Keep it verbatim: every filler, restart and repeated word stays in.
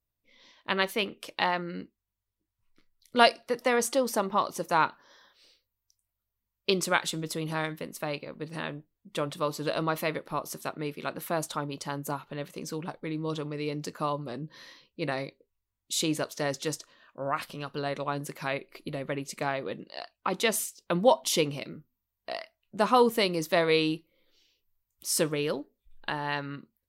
And I think, um, like, that there are still some parts of that interaction between her and Vince Vega, with her and John Travolta, that are my favourite parts of that movie. Like the first time he turns up and everything's all like really modern with the intercom, and, you know, she's upstairs just racking up a load of lines of coke, you know, ready to go. And I just, and watching him, uh, the whole thing is very surreal. Um,